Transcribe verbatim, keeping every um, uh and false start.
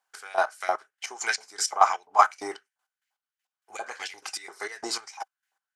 ف فبتشوف ناس كتير الصراحة وطباع كتير، وبيقابلك مشاكل كتير، فهي دي سُنّة الحياة.